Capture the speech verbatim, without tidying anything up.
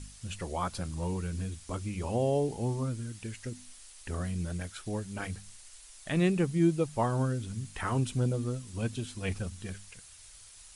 Mister Watson rode in his buggy all over their district during the next fortnight, and interviewed the farmers and townsmen of the legislative district.